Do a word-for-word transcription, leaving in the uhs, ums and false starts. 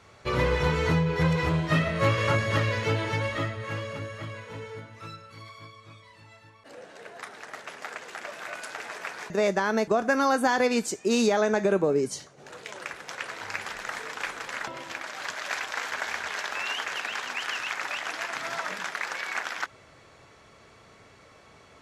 Dve dame, Gordana Lazarević i Jelena Grbović.